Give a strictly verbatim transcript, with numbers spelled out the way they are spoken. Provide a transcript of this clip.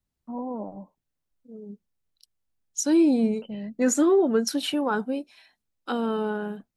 哦嗯，所以，OK，有时候我们出去玩会，呃，